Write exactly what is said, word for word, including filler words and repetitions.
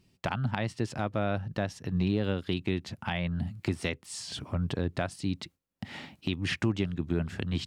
Dann heißt es aber, das Nähere regelt ein Gesetz und äh, das sieht eben Studiengebühren für nicht